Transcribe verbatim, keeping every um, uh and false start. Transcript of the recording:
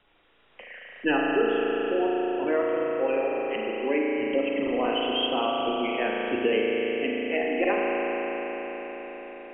Now, this poured American oil in the great industrialized society that we have today. And, and got